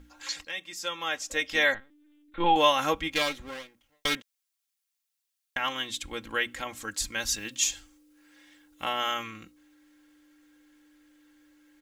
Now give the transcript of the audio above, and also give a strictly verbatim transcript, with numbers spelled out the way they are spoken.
Thank you so much. Take care. Cool. Well, I hope you guys were encouraged, challenged with Ray Comfort's message. Um,